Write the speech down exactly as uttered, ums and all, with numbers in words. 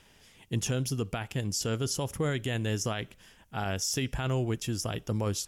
In terms of the backend server software, again, there's like uh, cPanel, which is like the most